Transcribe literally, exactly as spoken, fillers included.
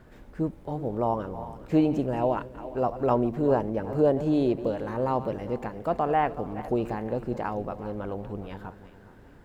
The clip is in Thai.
คือพอผมลองอ่ะคือจริงๆแล้วอ่ะเราเรามีเพื่อนอย่างเพื่อนที่เปิดร้านเหล้าเปิดอะไรด้วยกันก็ตอนแรกผมคุยกันก็คือจะเอาแบบเงินมาลงทุนเงี้ยครับ